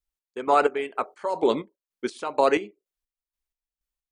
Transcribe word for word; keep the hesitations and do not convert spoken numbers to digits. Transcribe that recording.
There might have been a problem with somebody